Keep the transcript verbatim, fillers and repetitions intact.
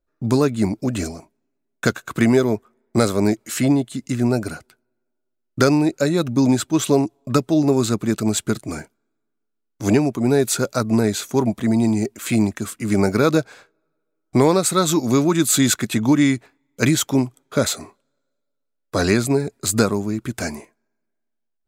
благим уделом, как, к примеру, названы финики и виноград. Данный аят был ниспослан до полного запрета на спиртное. В нем упоминается одна из форм применения фиников и винограда, но она сразу выводится из категории рискун хасан – полезное, здоровое питание.